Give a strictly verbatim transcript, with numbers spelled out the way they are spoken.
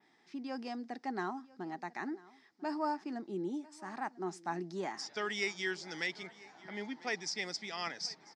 video game terkenal, mengatakan bahwa film ini syarat nostalgia. thirty-eight years in the making. I mean, we played this game, let's be honest.